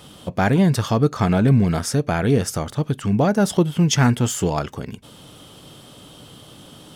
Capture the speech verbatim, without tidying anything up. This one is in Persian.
برای انتخاب کانال مناسب برای استارتاپتون باید از خودتون چند تا سوال کنید.